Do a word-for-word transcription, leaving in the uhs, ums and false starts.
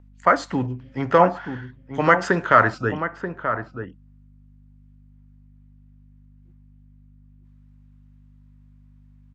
Faz tudo. Então, Faz tudo. Então, como é que você encara isso daí? Como é que você encara isso daí?